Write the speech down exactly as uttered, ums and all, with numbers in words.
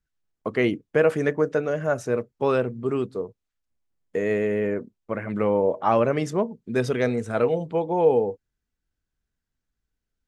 Ok, pero a fin de cuentas no deja de ser poder bruto. Eh, por ejemplo, ahora mismo desorganizaron un poco